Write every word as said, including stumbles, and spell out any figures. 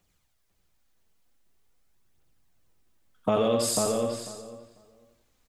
خلاص.